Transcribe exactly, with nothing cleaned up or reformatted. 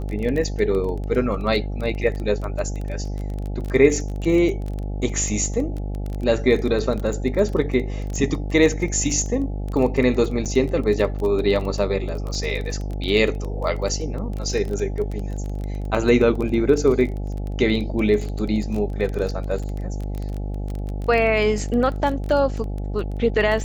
opiniones, pero, pero no, no hay, no hay criaturas fantásticas. ¿Tú crees que existen las criaturas fantásticas? Porque si tú crees que existen, como que en el dos mil cien tal vez ya podríamos haberlas, no sé, descubierto o algo así, ¿no? No sé, no sé, ¿qué opinas? ¿Has leído algún libro sobre que vincule futurismo o criaturas fantásticas? Pues no tanto fu- fu- criaturas